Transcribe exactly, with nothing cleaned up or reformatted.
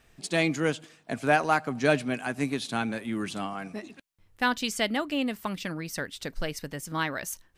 It's dangerous, and for that lack of judgment, I think it's time that you resign. Fauci said no gain-of-function research took place with this virus.